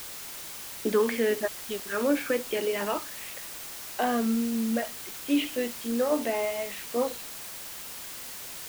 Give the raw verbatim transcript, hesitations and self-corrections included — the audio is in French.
Donc euh, ça serait vraiment chouette d'y aller là-bas. Euh, si je peux sinon, ben, je pense